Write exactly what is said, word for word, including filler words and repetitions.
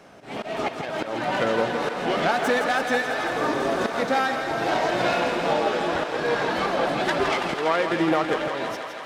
Can't film. Terrible. That's it. That's it. Take your time. Why did he not get points?